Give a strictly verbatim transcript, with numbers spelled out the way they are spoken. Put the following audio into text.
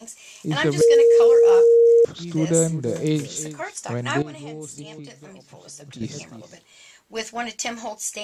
And I'm just going to color up student, this, the age, the cardstock. Now I went ahead and stamped it. Let me pull this up to the camera a little bit. With one of Tim Holtz stamps.